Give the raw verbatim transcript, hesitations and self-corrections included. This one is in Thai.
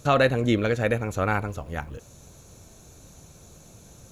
เข้าได้ทั้งยิมแล้วก็ใช้ได้ทั้งซาวน่าทั้งสองอย่างเลย